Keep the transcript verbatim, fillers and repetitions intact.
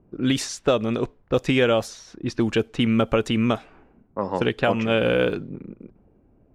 lista, den uppdateras i stort sett timme per timme. Aha, så det kan okay. eh,